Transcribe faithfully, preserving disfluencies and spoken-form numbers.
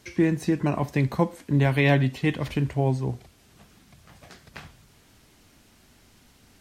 Spielen zielt man auf den Kopf, in der Realität auf den Torso.